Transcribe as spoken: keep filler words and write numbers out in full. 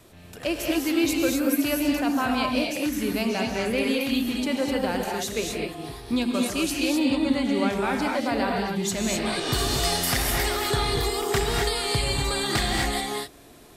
Ekskluzivisht për ju sjellin sa pamje ekskluzive nga traileri i klipit që do të dalë së shpejti. Njëkohësisht jeni duke dëgjuar vargjet e baladës Dyshemeni.